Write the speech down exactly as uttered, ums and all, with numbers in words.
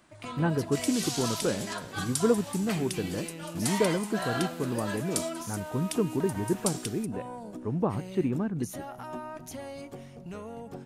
நாங்க கொச்சினுக்கு போனப்ப இவ்வளவு சின்ன ஹோட்டல்ல இந்த அளவுக்கு சர்வீஸ் பண்ணுவாங்கன்னு நான் கொஞ்சம் கூட எதிர்பார்க்கவே இல்லை. ரொம்ப ஆச்சரியமா இருந்துச்சு.